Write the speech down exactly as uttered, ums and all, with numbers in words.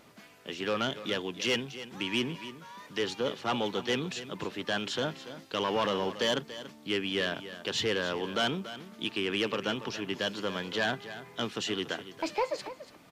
A Girona hi ha hagut gent vivint des de fa molt de temps, aprofitant-se que a la vora del Ter hi havia cacera abundant i que hi havia, per tant, possibilitats de menjar amb facilitat. Estàs escoltant?